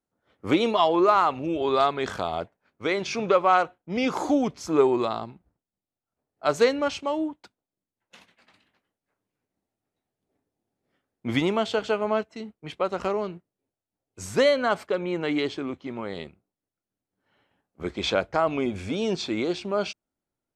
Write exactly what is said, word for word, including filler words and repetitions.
ואם העולם הוא עולם אחד, ואין שום דבר מחוץ לעולם, אז אין משמעות. מבינים מה שעכשיו אמרתי? משפט אחרון. זה נפקא מינה יש אלוקים או אין. וכשאתה מבין שיש משהו,